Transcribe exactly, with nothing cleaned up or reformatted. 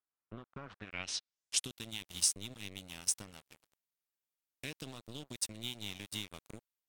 Но каждый раз что-то необъяснимое меня останавливало. Это могло быть мнение людей вокруг,